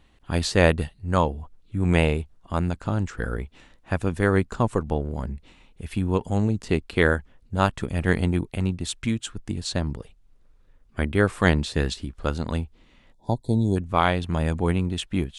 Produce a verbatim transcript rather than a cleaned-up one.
I said, "No, you may, on the contrary, have a very comfortable one, if you will only take care not to enter into any disputes with the assembly." "My dear friend," says he pleasantly, "how can you advise my avoiding disputes?